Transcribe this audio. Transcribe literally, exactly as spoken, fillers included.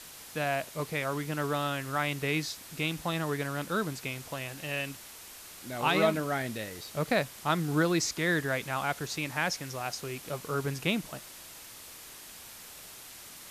that, okay, are we going to run Ryan Day's game plan or are we going to run Urban's game plan? And no, we're I running am, Ryan Day's. Okay. I'm really scared right now after seeing Haskins last week of Urban's game plan.